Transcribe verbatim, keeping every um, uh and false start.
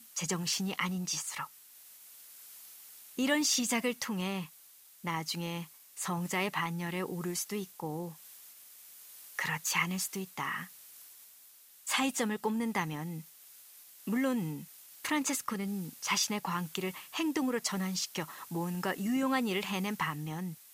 제정신이 아닌 짓으로. 이런 시작을 통해 나중에 성자의 반열에 오를 수도 있고 그렇지 않을 수도 있다. 차이점을 꼽는다면 물론 프란체스코는 자신의 광기를 행동으로 전환시켜 뭔가 유용한 일을 해낸 반면